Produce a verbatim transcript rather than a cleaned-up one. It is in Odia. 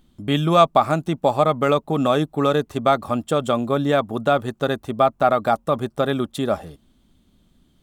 ବିଲୁଆ ପାହାନ୍ତି ପହର ବେଳକୁ ନଈ କୂଳରେ ଥିବା ଘଞ୍ଚ ଜଙ୍ଗଲିଆ ବୁଦା ଭିତରେ ଥିବା ତା'ର ଗାତ ଭିତରେ ଲୁଚି ରହେ ।